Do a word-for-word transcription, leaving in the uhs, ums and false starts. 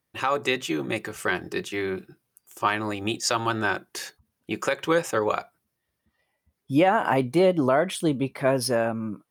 How did you make a friend? Did you finally meet someone that you clicked with or what? Yeah, I did largely because, um